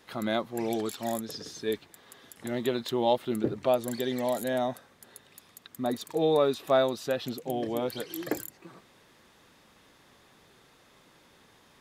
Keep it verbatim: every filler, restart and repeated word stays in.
come out for it all the time. This is sick. You don't get it too often, but the buzz I'm getting right now makes all those failed sessions all worth it.